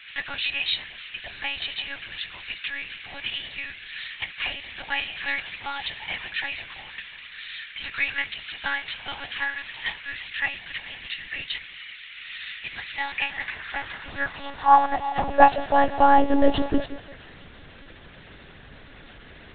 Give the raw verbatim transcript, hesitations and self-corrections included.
Negotiations is a major geopolitical victory for the E U and paves the way for its largest ever trade accord. The agreement is designed to lower tariffs and boost trade between the two regions. It must now gain the consent of the European Parliament and be ratified by the legislature.